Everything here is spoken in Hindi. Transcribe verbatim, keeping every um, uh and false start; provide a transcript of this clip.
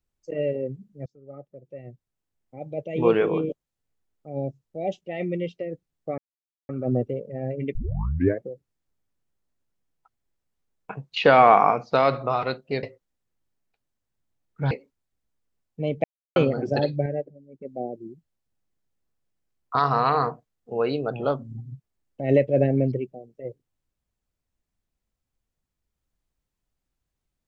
से शुरुआत करते हैं। आप बताइए बोलिए कि बोलिए। फर्स्ट प्राइम मिनिस्टर कौन बने थे इंडिया को? अच्छा, आजाद भारत के नहीं, पहले प्रधानमंत्री। आजाद भारत होने के बाद ही। हाँ हाँ, वही हाँ, मतलब। पहले प्रधानमंत्री कौन थे?